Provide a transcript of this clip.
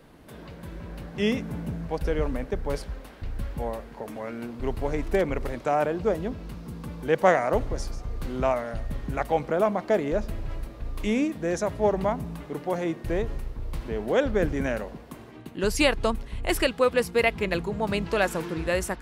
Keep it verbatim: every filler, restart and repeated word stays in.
Y posteriormente, pues, por, como el grupo G I T me representaba era el dueño, le pagaron pues, la, la compra de las mascarillas y de esa forma Grupo G I T devuelve el dinero. Lo cierto es que el pueblo espera que en algún momento las autoridades